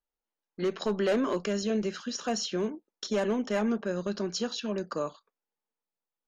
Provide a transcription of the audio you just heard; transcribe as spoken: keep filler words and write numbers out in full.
Les problèmes occasionnent des frustrations qui à long terme peuvent retentir sur le corps.